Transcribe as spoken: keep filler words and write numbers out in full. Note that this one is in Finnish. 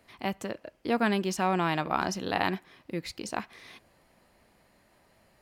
Että jokainen kisa on aina vaan silleen yksi kisa.